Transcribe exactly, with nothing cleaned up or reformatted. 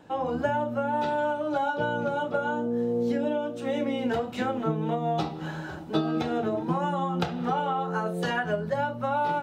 Oh lover, lover, lover, you don't treat me no good no more, no good no more, no more. I said I love her.